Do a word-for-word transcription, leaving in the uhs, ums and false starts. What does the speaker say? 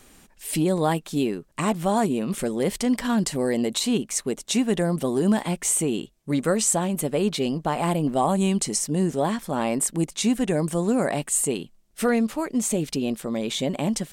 Feel like you. Add volume for lift and contour in the cheeks with Juvederm Voluma X C. Reverse signs of aging by adding volume to smooth laugh lines with Juvederm Volure X C. For important safety information and to